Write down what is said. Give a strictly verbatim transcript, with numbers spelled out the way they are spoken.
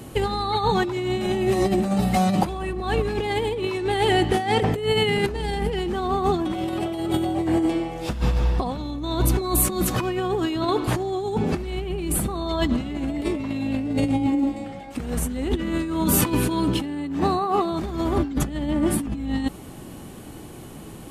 Yani koyma yüreğime derdime nane, ağlatma Sıtkı'yı Yakup misali, gözleri Yusuf'u Kenan'ım tezgah.